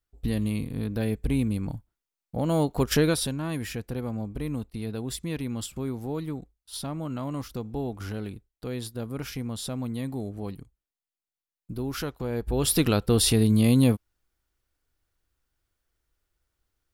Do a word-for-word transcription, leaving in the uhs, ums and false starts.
da je primimo. Ono kod čega se najviše trebamo brinuti je da usmjerimo svoju volju samo na ono što Bog želi, to jest da vršimo samo njegovu volju. Duša koja je postigla to sjedinjenje